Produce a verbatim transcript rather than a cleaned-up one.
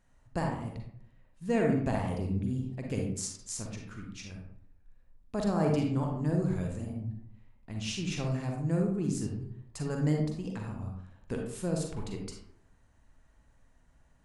Bad, very bad in me against such a creature. But I did not know her then, and she shall have no reason to lament the hour that first put it